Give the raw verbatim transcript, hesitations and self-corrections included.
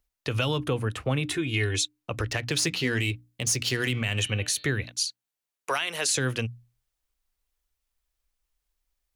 developed over twenty-two years of protective security and security management experience. Brian has served in